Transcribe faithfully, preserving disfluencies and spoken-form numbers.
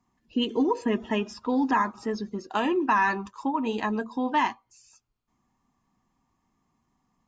He also played school dances with his own band Corny and the Corvettes.